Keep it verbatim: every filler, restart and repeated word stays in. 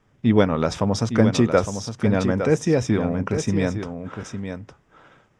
Y bueno, las famosas Y bueno, las canchitas, famosas finalmente canchitas, sí ha sido un finalmente sí ha crecimiento. sido un crecimiento.